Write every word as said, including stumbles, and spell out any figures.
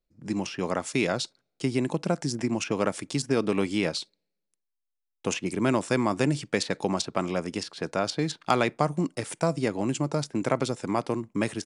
δημοσιογραφίας και γενικότερα της δημοσιογραφικής δεοντολογίας. Το συγκεκριμένο θέμα δεν έχει πέσει ακόμα σε πανελλαδικές εξετάσεις, αλλά υπάρχουν επτά διαγωνίσματα στην Τράπεζα Θεμάτων μέχρι